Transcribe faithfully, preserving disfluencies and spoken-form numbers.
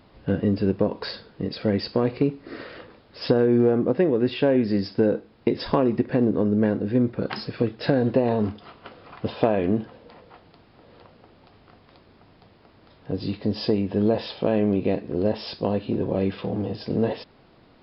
uh, into the box. It's very spiky. So um, I think what this shows is that it's highly dependent on the amount of inputs. If I turn down the phone, as you can see, the less foam we get, the less spiky the waveform is, the less